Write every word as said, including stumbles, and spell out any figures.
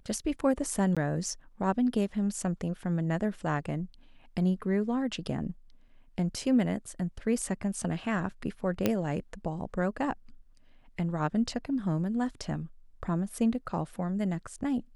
Just before the sun rose, Robin gave him something from another flagon, and he grew large again. In two minutes and three seconds and a half before daylight, the ball broke up, and Robin took him home and left him, promising to call for him the next night.